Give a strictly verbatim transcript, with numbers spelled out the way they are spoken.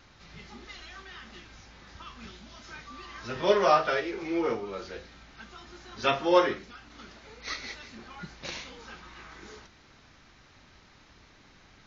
Zatvori vrata i muve ulaze. Zatvori.